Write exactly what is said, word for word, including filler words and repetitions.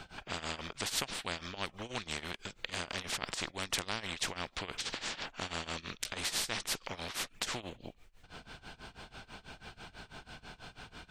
Um, the software might warn you, uh, and in fact it won't allow you to output um, a set of tool